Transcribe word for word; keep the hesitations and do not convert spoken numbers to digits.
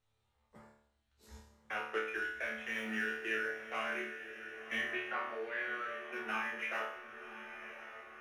Now put your attention in your ear sight and become aware of the nine chakras.